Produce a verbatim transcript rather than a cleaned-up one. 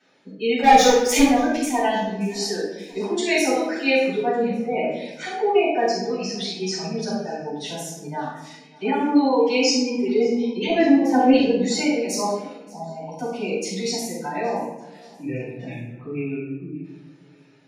일가족 세 명을 피살한 뉴스, 호주에서도 크게 보도가 되는데 한국에까지도 이 소식이 전해졌다고 들었습니다. 한국의 시민들은 이 해외 동영상의 이 뉴스에 대해서 어, 어떻게 들으셨을까요? 네, 네. 그